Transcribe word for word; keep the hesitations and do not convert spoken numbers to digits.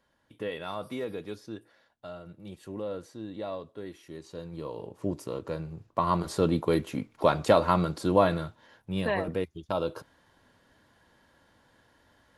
对，然后第二个就是，呃，你除了是要对学生有负责跟帮他们设立规矩、管教他们之外呢，你也会对。被学校的